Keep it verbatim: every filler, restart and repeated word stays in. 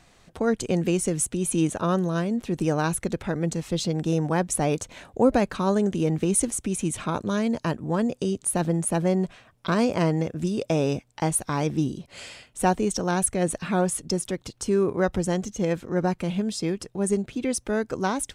Report invasive species online through the Alaska Department of Fish and Game website or by calling the Invasive Species Hotline at one eight seven seven I N V A S I V. Southeast Alaska's House District two Representative Rebecca Himschoot was in Petersburg last